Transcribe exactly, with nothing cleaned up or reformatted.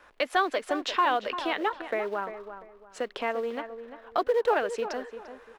It sounds like some child that can't knock very well, said Catalina. Open the door, Lisita.